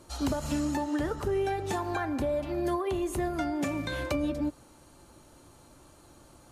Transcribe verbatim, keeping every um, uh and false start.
Bập bùng lửa khuya trong màn đêm núi rừng nhịp